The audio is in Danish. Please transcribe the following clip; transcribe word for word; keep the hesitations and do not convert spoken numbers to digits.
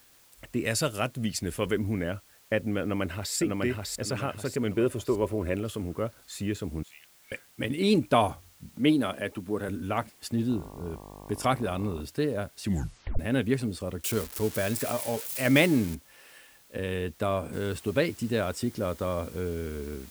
det er så retvisende for, hvem hun er, at når man har set når man det, har, altså har, så kan man bedre forstå, hvorfor hun handler, som hun gør, siger, som hun siger. Men, men en, der mener, at du burde have lagt snittet øh, betragteligt anderledes, det er Simon. Han er virksomhedsredaktør på Berlingske, og er manden, øh, der øh, stod bag de der artikler, der øh,